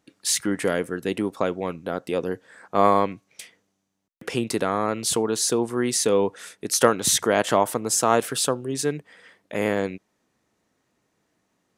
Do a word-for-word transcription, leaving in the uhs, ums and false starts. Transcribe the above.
screwdriver. They do apply one, not the other. Um, painted on sort of silvery, so it's starting to scratch off on the side for some reason, and